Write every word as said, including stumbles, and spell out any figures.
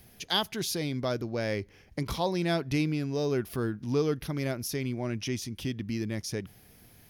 After saying, by the way, and calling out Damian Lillard for Lillard coming out and saying he wanted Jason Kidd to be the next head.